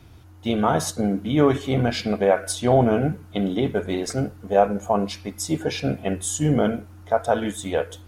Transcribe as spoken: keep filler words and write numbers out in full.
Die meisten biochemischen Reaktionen in Lebewesen werden von spezifischen Enzymen katalysiert.